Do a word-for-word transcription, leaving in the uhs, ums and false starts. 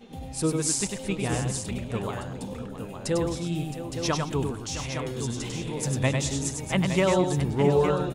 So the stick began to beat the lad, till he jumped over chairs and tables and benches, and yelled and roared.